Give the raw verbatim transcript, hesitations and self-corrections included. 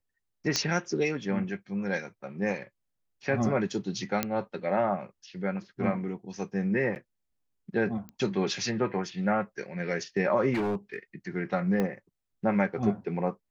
で、始発がよじよんじゅっぷんぐらいだったんで、始発までちょっと時間があったから、渋谷のスクランブル交差点で、じゃあちょっと写真撮ってほしいなってお願いして、あ、いいよって言ってくれたんで、何枚か撮ってもらっ